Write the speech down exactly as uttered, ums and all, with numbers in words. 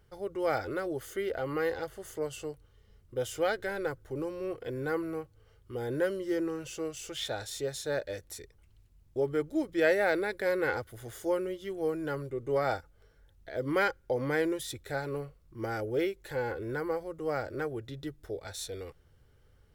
ahodoɔ a na wɔfiri aman afoforɔ so bɛsoa Ghana po no mu ɛnam no ma namye no nso so hyɛ aseɛ sɛ ɛte. Wɔbɛgu beaeɛ a na Ghana apofofoɔ no yi wɔn nam dodoɔ a ɛma ɔman no sika no ma wei ka nam ahodoɔ a na wɔdidi po ase no.